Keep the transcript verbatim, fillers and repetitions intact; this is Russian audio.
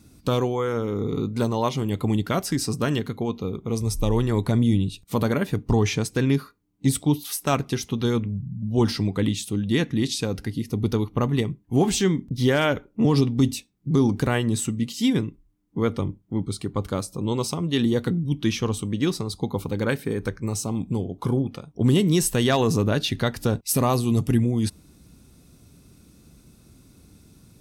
Второе, для налаживания коммуникации и создания какого-то разностороннего комьюнити. Фотография проще остальных искусств в старте, что дает большему количеству людей отвлечься от каких-то бытовых проблем. В общем, я, может быть, был крайне субъективен в этом выпуске подкаста, но на самом деле я как будто еще раз убедился, насколько фотография это на самом, ну, круто. У меня не стояла задачи как-то сразу напрямую